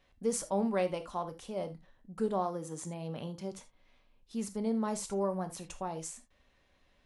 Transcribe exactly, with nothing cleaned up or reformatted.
This hombre they call the Kid, Goodall is his name, ain't it? He's been in my store once or twice.